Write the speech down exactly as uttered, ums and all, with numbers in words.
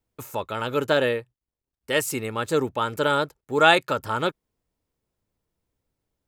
फकाणां करता रे. त्या सिनेमाच्या रुपांतरांत पुराय कथानक